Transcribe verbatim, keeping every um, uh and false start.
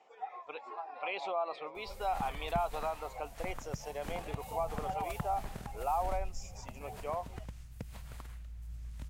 Pre- preso alla sprovvista, ammirato a tanta scaltrezza e seriamente preoccupato per la sua vita, Lawrence si ginocchiò